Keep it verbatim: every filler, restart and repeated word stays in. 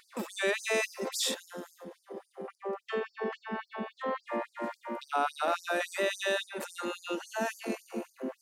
which I am the light.